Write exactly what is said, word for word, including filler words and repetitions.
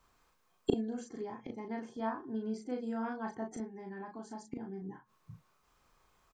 Industria eta Energia ministerioan gastatzen den halako zazpi omen da.